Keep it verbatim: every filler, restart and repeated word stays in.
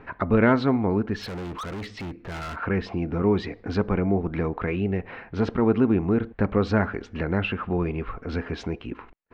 аби разом молитися на Євхаристії та хресній дорозі за перемогу для України, за справедливий мир та про захист для наших воїнів-захисників.